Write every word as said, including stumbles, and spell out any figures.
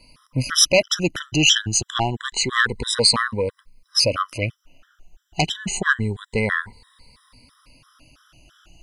"With respect to the conditions upon which you are to possess Arnwood," said Humphrey, "I can inform you what they are.